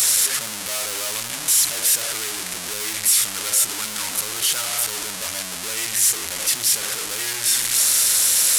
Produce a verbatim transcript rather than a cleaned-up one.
from Envato Elements. I've separated the blades from the rest of the windmill in Photoshop, filled in behind the blades, so we have two separate layers.